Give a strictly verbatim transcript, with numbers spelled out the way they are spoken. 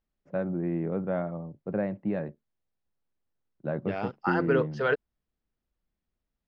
pasar de otra, otras entidades. La cosa es Ya. Ah, pero que, se parece.